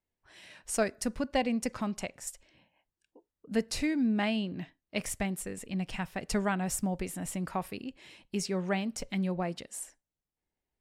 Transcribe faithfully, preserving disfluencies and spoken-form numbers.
So to put that into context, the two main expenses in a cafe to run a small business in coffee is your rent and your wages.